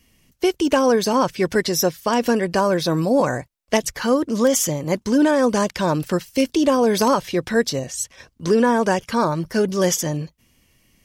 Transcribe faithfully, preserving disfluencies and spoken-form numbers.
fifty dollars off your purchase of five hundred dollars or more. That's code LISTEN at Blue Nile dot com for fifty dollars off your purchase. Blue Nile dot com, code LISTEN.